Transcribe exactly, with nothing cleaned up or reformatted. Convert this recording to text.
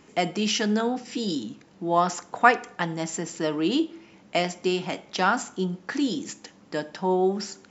additional fee was quite unnecessary as they had just increased the tolls